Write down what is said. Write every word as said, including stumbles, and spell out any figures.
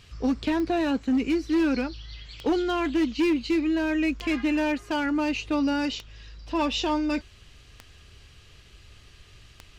O kent hayatını izliyorum. Onlar da civcivlerle, kediler sarmaş dolaş, tavşanla